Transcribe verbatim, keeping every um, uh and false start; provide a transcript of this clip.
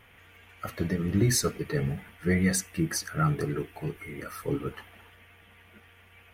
After the release of the demo, various gigs around the local area followed.